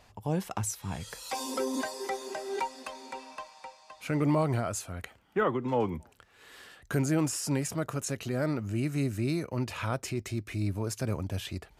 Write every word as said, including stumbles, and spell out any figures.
Rolf Asfalk. Schönen guten Morgen, Herr Asfalk. Ja, guten Morgen. Können Sie uns zunächst mal kurz erklären, W W W und H T T P, wo ist da der Unterschied?